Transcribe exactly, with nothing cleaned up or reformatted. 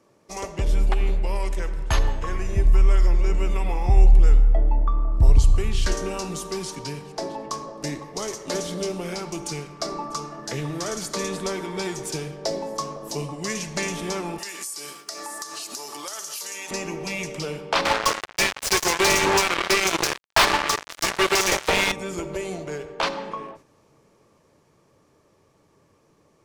My bitches lean ball capping. Alien feel like I'm living on my own planet. Bought a spaceship, now I'm a space cadet. Big white legend in my habitat. Aim right at stage like a laser tag. Fuck a rich bitch, having reset. Smoke a lot of trees, need a weed plant. Take a lean with a lean leg. Deep it on the keys is a beanbag.